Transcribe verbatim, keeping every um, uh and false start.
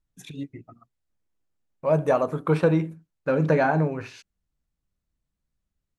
في ودي على طول كشري. لو انت جعان ومش